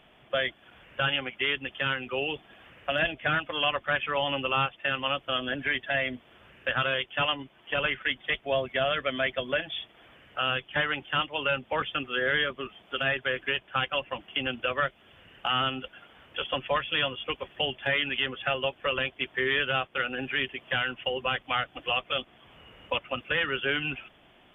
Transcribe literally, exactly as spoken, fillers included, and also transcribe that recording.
by Daniel McDaid in the Cairn goal. And then Cairn put a lot of pressure on in the last ten minutes, and in injury time they had a Callum Kelly free kick well gathered by Michael Lynch. Uh, Kyron Cantwell then burst into the area, was denied by a great tackle from Keenan Dover, and just unfortunately on the stroke of full time the game was held up for a lengthy period after an injury to Cairn fullback Mark McLaughlin. But when play resumed,